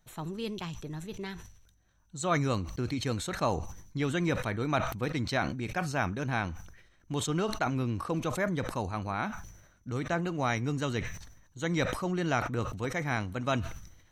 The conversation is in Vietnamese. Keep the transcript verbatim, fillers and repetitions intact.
phóng viên Đài Tiếng nói Việt Nam. Do ảnh hưởng từ thị trường xuất khẩu, nhiều doanh nghiệp phải đối mặt với tình trạng bị cắt giảm đơn hàng. Một số nước tạm ngừng không cho phép nhập khẩu hàng hóa, đối tác nước ngoài ngưng giao dịch, doanh nghiệp không liên lạc được với khách hàng, vân vân.